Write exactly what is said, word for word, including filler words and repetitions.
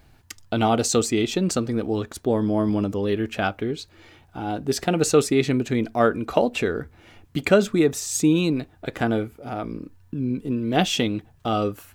an odd association, something that we'll explore more in one of the later chapters. Uh, this kind of association between art and culture, because we have seen a kind of um, enmeshing of